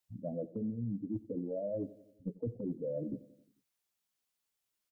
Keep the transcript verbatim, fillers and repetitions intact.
dans la commune bruxelloise de Coquelberg.